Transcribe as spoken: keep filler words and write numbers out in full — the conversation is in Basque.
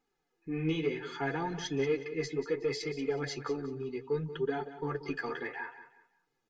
Nire jaraunsleek ez lukete ezer irabaziko nire kontura hortik aurrera.